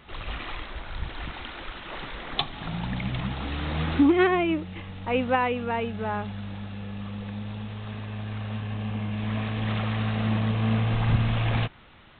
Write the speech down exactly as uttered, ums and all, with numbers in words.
Ahí, ahí va, ahí va, ahí va.